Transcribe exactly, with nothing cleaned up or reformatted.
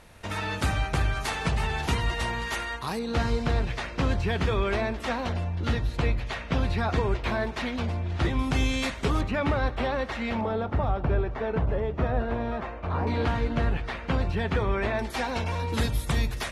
Eyeliner तुझ्या डोळ्यांचा, lipstick तुझ्या ओठांची, बिंदी तुझ्या माथ्याची मला पागल करते ग. आयलाइनर तुझ्या डोळ्यांचा, लिपस्टिक